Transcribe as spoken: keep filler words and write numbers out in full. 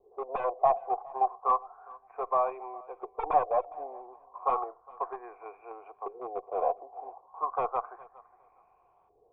miałem pasję w czymś, to trzeba im tego pomagać i przynajmniej powiedzieć, że, że, że powinny to robić. Córka zawsze